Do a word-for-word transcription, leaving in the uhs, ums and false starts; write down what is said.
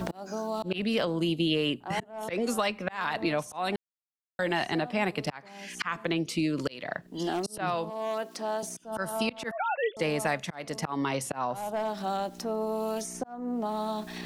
maybe alleviate things like that, you know, falling in a, in a panic attack happening to you later. So for future days, I've tried to tell myself,